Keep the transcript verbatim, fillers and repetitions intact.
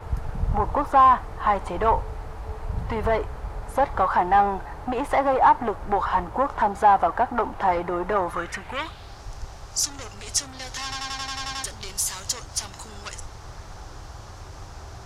một quốc gia, hai chế độ. Tuy vậy, rất có khả năng Mỹ sẽ gây áp lực buộc Hàn Quốc tham gia vào các động thái đối đầu với Trung Quốc. Xung đột Mỹ-Trung leo thang dẫn đến xáo trộn trong khung ngoại